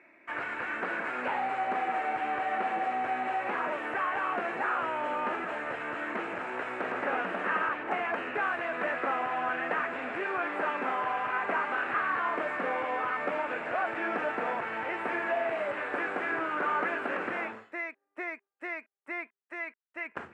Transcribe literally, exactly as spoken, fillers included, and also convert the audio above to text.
Tick, tick, tick, tick, tick, tick.